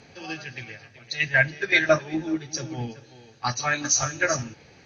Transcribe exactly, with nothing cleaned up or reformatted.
ചോദിച്ചിട്ടില്ല. പക്ഷേ രണ്ടുപേരുടെ റൂഹ് പിടിച്ചപ്പോ അസ്രായേലിന് സങ്കടം.